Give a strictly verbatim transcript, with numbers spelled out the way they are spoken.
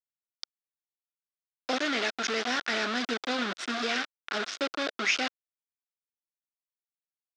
Horren erakusle da Aramaioko untzilla auzoko uxar-etxea.